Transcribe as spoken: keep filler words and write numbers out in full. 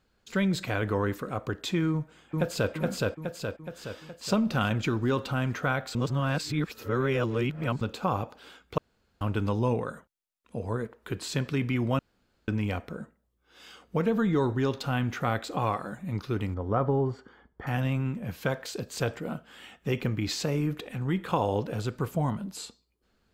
strings category for upper two, et cetera, et cetera, et cetera, et cetera. Sometimes your real-time tracks must not see very late on the top, found in the lower, or it could simply be one in the upper. Whatever your real-time tracks are, including the levels, panning, effects, et cetera, they can be saved and recalled as a performance.